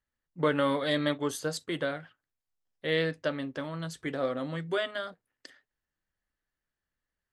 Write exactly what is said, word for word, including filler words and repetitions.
Bueno, eh, me gusta aspirar. Eh, también tengo una aspiradora muy buena.